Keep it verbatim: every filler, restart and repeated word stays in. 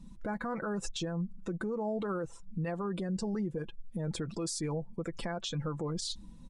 Back on Earth, Jim. The good old Earth. Never again to leave it, answered Lucille, with a catch in her voice.